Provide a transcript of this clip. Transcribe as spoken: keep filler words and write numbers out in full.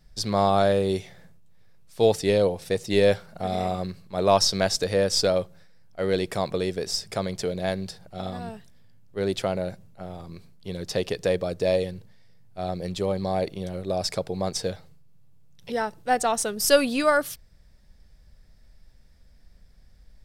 This is my fourth year or fifth year, um, my last semester here, so I really can't believe it's coming to an end. Um, uh. Really trying to, um, you know, take it day by day and um, enjoy my, you know, last couple months here. Yeah, that's awesome. So you are... F-